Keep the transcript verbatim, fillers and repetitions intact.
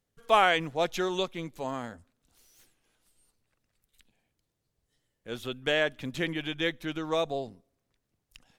find what you're looking for. As the dad continued to dig through the rubble,